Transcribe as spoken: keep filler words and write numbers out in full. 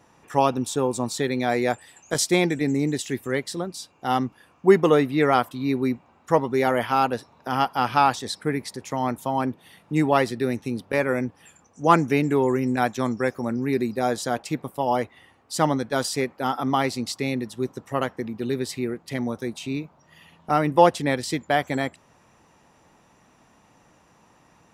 pride themselves on setting a, a standard in the industry for excellence. Um, we believe year after year we probably are our, hardest, our harshest critics to try and find new ways of doing things better. And one vendor in uh, John Breckelman really does uh, typify someone that does set uh, amazing standards with the product that he delivers here at Tamworth each year. I invite you now to sit back and act